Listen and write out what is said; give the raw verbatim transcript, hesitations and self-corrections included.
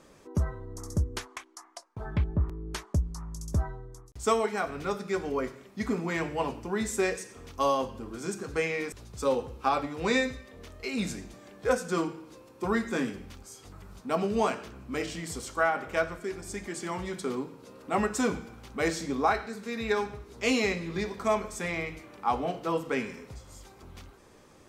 So we're having another giveaway. You can win one of three sets of the resistant bands. So how do you win? Easy. Just do three things. Number one, make sure you subscribe to Casual Fitness Secrets here on YouTube. Number two, make sure you like this video and you leave a comment saying, I want those bands.